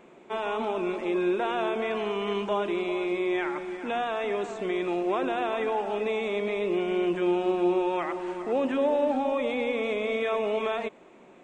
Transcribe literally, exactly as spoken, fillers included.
إلا من ضريع لا يسمن ولا يغني من جوع وجوه